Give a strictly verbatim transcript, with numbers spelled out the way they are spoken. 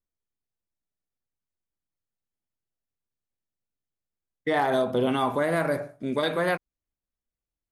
Claro, pero no, ¿cuál es la, res- cuál, cuál es la